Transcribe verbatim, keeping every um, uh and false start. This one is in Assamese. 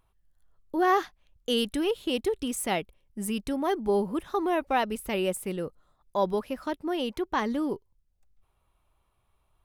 ৱাহ! এইটোৱেই সেইটো টি ছাৰ্ট যিটো মই বহুত সময়ৰ পৰা বিচাৰি আছিলোঁ। অৱশেষত মই এইটো পালোঁ।